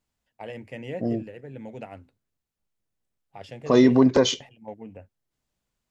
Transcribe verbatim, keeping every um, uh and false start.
على امكانيات مم. اللعيبه اللي موجوده عنده. عشان كده طيب بيجيب وانت ش... الجناح اللي موجود ده.